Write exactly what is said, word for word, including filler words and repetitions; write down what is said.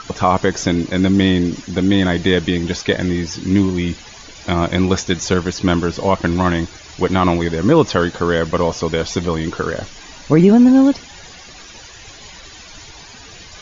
topics, and, and the main the main idea being just getting these newly uh, enlisted service members off and running with not only their military career but also their civilian career. Were you in the military?